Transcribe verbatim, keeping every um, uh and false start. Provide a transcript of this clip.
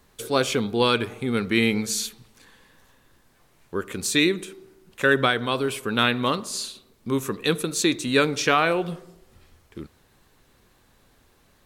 flesh and blood human beings were conceived, carried by mothers for nine months, moved from infancy to young child,